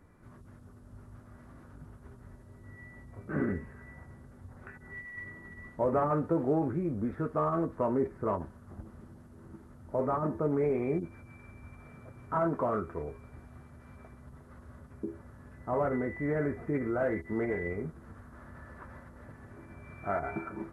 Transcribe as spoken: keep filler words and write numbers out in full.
Odant Govhi Visutan Pramishram. Odanta means uncontrolled. Our materialistic life may uh,